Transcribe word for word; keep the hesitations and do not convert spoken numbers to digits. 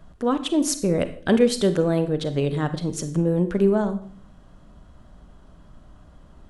The Watchman's spirit understood the language of the inhabitants of the moon pretty well.